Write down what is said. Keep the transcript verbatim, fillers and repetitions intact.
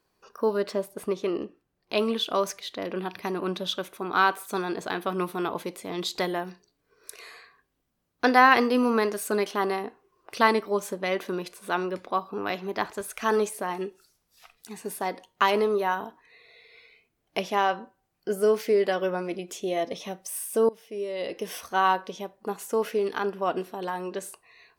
Covid-Test ist nicht in Englisch ausgestellt und hat keine Unterschrift vom Arzt, sondern ist einfach nur von der offiziellen Stelle. Und da in dem Moment ist so eine kleine, kleine große Welt für mich zusammengebrochen, weil ich mir dachte, es kann nicht sein. Es ist seit einem Jahr. Ich habe so viel darüber meditiert. Ich habe so viel gefragt. Ich habe nach so vielen Antworten verlangt. Es